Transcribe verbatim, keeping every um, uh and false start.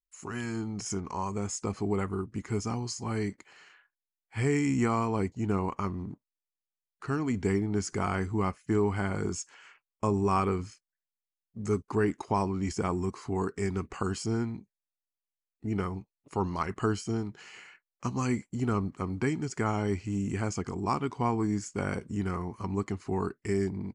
friends and all that stuff or whatever because I was like, "Hey, y'all, like, you know, I'm currently dating this guy who I feel has a lot of the great qualities that I look for in a person, you know, for my person." I'm like, you know, I'm, I'm dating this guy. He has like a lot of qualities that, you know, I'm looking for in